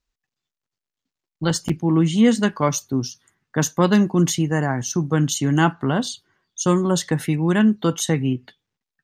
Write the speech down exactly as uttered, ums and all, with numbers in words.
Les tipologies de costos que es poden considerar subvencionables són les que figuren tot seguit.